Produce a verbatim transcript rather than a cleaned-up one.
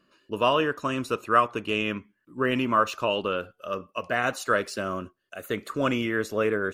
Lavalier claims that throughout the game, Randy Marsh called a, a, a bad strike zone. I think twenty years later,